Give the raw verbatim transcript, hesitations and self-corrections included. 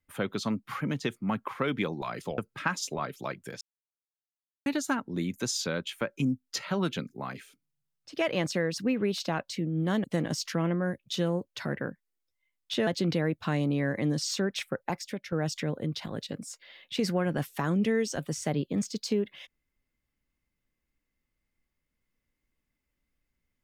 focus on primitive microbial life or past life like this. Where does that leave the search for intelligent life? To get answers, we reached out to none other than astronomer Jill Tarter. Jill is a legendary pioneer in the search for extraterrestrial intelligence. She's one of the founders of the SETI Institute.